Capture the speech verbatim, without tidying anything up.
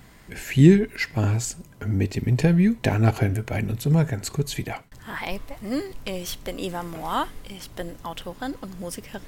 Viel Spaß mit dem Interview. Danach hören wir beiden uns immer ganz kurz wieder. Hi Ben, ich bin Eva Mohr. Ich bin Autorin und Musikerin